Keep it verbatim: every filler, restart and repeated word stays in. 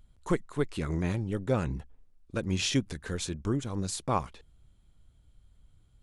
Quick, quick, young man, your gun. Let me shoot the cursed brute on the spot.